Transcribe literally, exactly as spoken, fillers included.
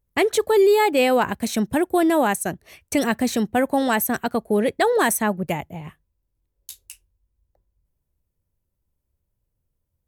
An ci kwalliya da yawa a kashin farko na wasan, tun a kashin farkon wasan aka kori ɗan wasa guda ɗaya.